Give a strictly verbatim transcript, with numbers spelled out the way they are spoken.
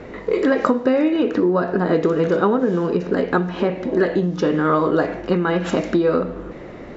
Like comparing it to what like I don't I don't I want to know if like I'm happy like in general like am I happier